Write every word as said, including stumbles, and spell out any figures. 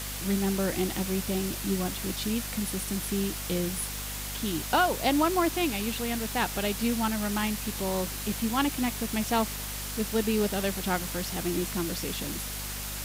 remember in everything you want to achieve, consistency is key. Oh, and one more thing. I usually end with that, but I do want to remind people, if you want to connect with myself, with Libby, with other photographers having these conversations,